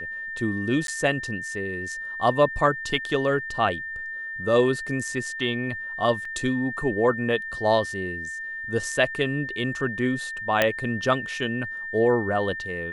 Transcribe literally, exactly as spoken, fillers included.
to loose sentences of a particular type, those consisting of two coordinate clauses, the second introduced by a conjunction or relative.